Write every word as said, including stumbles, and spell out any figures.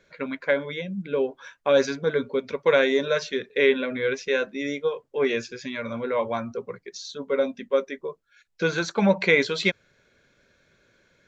que no me cae muy bien, lo, a veces me lo encuentro por ahí en la, ciu- en la universidad y digo, oye, ese señor no me lo aguanto porque es súper antipático. Entonces como que eso siempre